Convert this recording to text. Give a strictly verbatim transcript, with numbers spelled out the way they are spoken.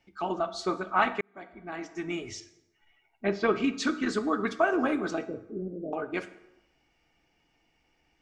He called up so that I could recognize Denise. And so he took his award, which by the way was like a three hundred dollar gift.